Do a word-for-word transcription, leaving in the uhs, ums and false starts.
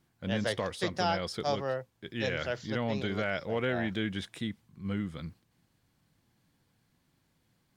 and, and then start something TikTok, else. It cover, look, yeah, you don't want to do that. Whatever like you do, just keep moving.